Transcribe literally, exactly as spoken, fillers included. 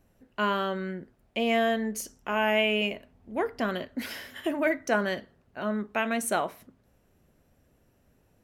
Um, and I worked on it. I worked on it um, by myself.